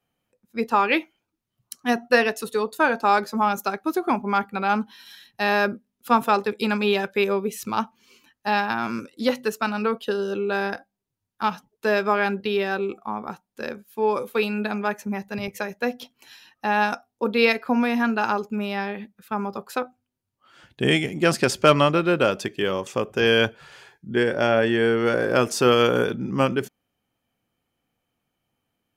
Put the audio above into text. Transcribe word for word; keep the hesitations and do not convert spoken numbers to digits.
Vitari. Ett rätt så stort företag som har en stark position på marknaden. Eh, framförallt inom E R P och Visma. Eh, jättespännande och kul eh, att eh, vara en del av att eh, få, få in den verksamheten i Excitec. Eh, och det kommer ju hända allt mer framåt också. Det är ganska spännande det där tycker jag. För att det, det är ju alltså... Man, det